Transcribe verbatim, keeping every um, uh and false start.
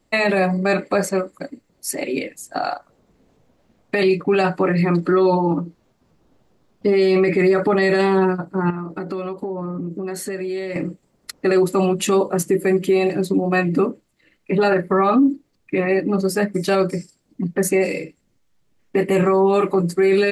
ver, ver, puede ser series, ah, películas, por ejemplo, eh, me quería poner a, a, a tono con una serie que le gustó mucho a Stephen King en su momento, que es la de From, que no sé si has escuchado, que es una especie de, de terror con thriller.